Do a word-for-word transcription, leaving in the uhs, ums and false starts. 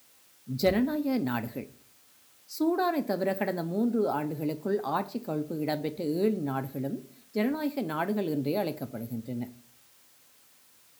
ஜனநாயக நாடுகள். சூடானை தவிர கடந்த மூன்று ஆண்டுகளுக்குள் ஆட்சி கவிழ்ப்பு இடம்பெற்ற ஏழு நாடுகளும் ஜனநாயக நாடுகள் என்றே அழைக்கப்படுகின்றன.